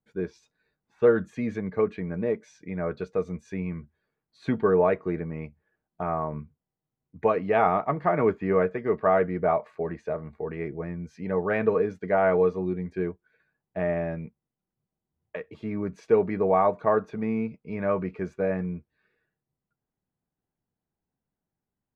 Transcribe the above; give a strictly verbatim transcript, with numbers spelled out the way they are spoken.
this third season coaching the Knicks, you know, it just doesn't seem super likely to me. Um, but yeah, I'm kind of with you. I think it would probably be about forty-seven, forty-eight wins. You know, Randall is the guy I was alluding to, and he would still be the wild card to me, you know, because then